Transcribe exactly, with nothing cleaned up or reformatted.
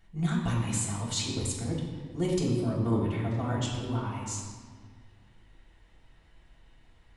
"Not by myself," she whispered, lifting for a moment her large blue eyes.